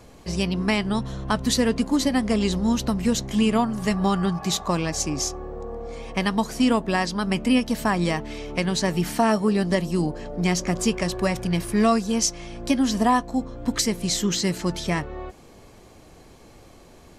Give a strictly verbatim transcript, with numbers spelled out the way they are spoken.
γεννημένο από τους ερωτικούς εναγκαλισμούς των πιο σκληρών δαιμόνων της κόλασης. Ένα μοχθηρό πλάσμα με τρία κεφάλια, ενός αδιφάγου λιονταριού, μιας κατσίκας που έφτιανε φλόγες και ενός δράκου που ξεφυσούσε φωτιά.